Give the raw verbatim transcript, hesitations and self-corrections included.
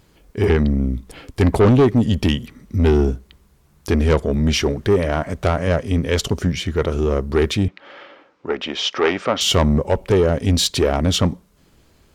Øhm, den grundlæggende idé med den her rummission, det er, at der er en astrofysiker, der hedder Reggie, Reggie Strafer, som opdager en stjerne, som